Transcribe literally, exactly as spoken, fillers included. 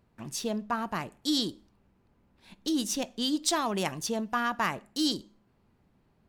两千八百亿，一千一兆两千八百亿。